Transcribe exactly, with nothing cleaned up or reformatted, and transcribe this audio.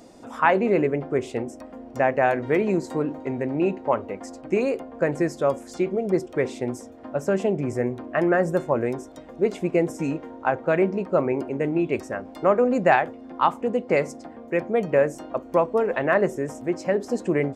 highly relevant questions that are very useful in the NEET context. They consist of statement-based questions, assertion reason, and match the followings, which we can see are currently coming in the NEET exam. Not only that, after the test, PrepMed does a proper analysis which helps the student